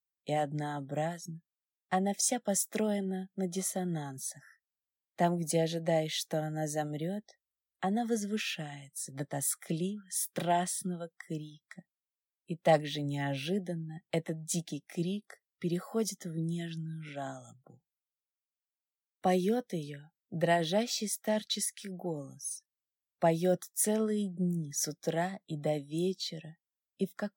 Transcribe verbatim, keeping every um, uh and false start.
и однообразна. Она вся построена на диссонансах. Там, где ожидаешь, что она замрет, она возвышается до тоскливо-страстного крика. И так же неожиданно этот дикий крик переходит в нежную жалобу. Поет ее дрожащий старческий голос. Поет целые дни с утра и до вечера, и в как